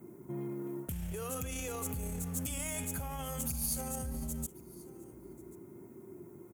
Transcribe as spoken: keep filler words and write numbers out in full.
You'll be okay. Here comes the sun.